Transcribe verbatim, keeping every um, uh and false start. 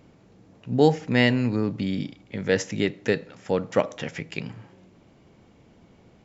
both men will be investigated for drug trafficking